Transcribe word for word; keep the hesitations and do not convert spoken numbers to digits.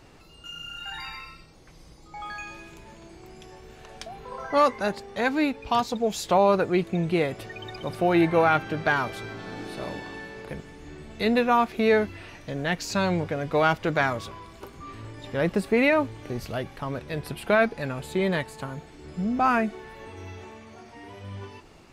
Well, that's every possible star that we can get before you go after Bowser. So, I'm going to end it off here, and next time we're going to go after Bowser. So if you like this video, please like, comment, and subscribe, and I'll see you next time. Bye!